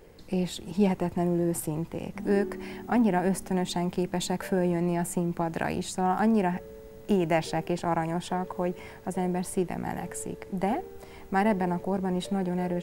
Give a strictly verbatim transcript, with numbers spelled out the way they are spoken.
És hihetetlenül őszinték. Ők annyira ösztönösen képesek följönni a színpadra is, szóval annyira édesek és aranyosak, hogy az ember szíve melegszik. De már ebben a korban is nagyon erős